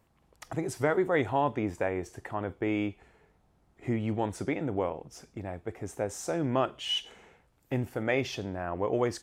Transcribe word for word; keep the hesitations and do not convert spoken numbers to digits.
I think it's very, very hard these days to kind of be who you want to be in the world, you know, because there's so much information now. We're always